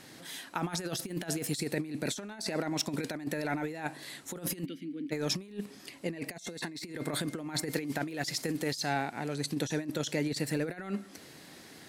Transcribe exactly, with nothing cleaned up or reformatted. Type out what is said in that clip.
a más de doscientas diecisiete mil personas. Si hablamos concretamente de la Navidad, fueron ciento cincuenta y dos mil. En el caso de San Isidro, por ejemplo, más de treinta mil asistentes a, a los distintos eventos que allí se celebraron.